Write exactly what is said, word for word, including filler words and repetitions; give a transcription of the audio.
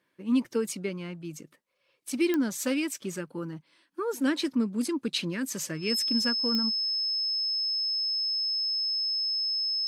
и никто тебя не обидит. Теперь у нас советские законы, ну, значит, мы будем подчиняться советским законам.